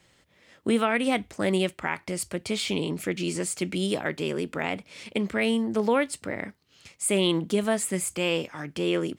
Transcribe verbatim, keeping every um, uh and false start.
We've already had plenty of practice petitioning for Jesus to be our daily bread and praying the Lord's Prayer, saying, "Give us this day our daily